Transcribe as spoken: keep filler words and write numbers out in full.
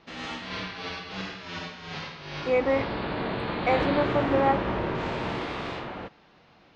Tiene, es una enfermedad